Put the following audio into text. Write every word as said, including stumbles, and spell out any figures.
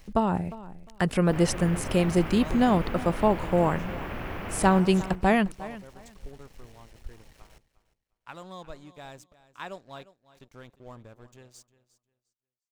by, and from a distance came the deep note of a foghorn, sounding apparently. I don't know about you guys, but I don't like to drink warm beverages.